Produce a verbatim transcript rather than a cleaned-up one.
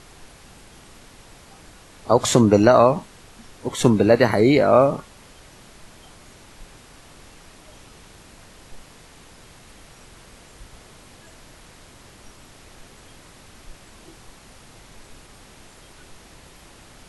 اقسم بالله اه اقسم بالله دي حقيقة اه